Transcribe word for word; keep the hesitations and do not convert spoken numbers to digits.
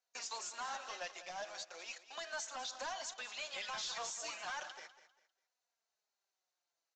Мы наслаждались появлением нашего сына.